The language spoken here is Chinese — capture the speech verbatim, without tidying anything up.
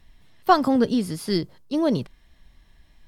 放空的意思是因为你